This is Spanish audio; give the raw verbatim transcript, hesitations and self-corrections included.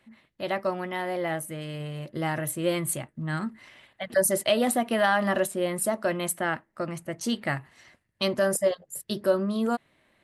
era con una de las de la residencia, ¿no? Entonces ella se ha quedado en la residencia con esta, con esta chica. Entonces, y conmigo.